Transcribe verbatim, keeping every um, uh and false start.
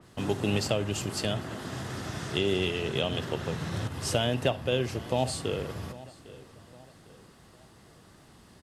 Beaucoup de messages de soutien et, et en métropole. Ça interpelle, je pense, euh,